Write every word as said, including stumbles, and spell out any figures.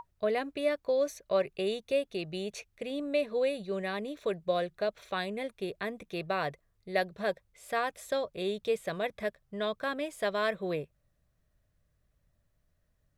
Olympiacos और AEK के बीच cream में हुए यूनानी फ़ुटबॉल कप फ़ाइनल के अंत के बाद, लगभग सात सौ एईके समर्थक नौका में सवार हुए।